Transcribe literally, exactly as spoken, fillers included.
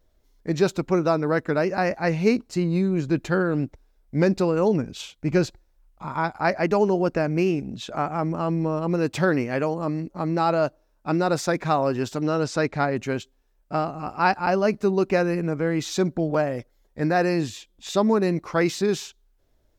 And just to put it on the record, I, I, I hate to use the term mental illness because I, I, I don't know what that means. I, I'm I'm uh, I'm an attorney. I don't I'm I'm not a I'm not a psychologist. I'm not a psychiatrist. Uh, I I like to look at it in a very simple way, and that is someone in crisis